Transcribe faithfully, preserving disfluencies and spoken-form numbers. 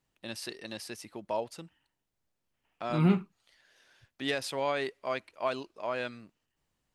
in a in a city called Bolton. Um, mm-hmm. But yeah, so I I I I um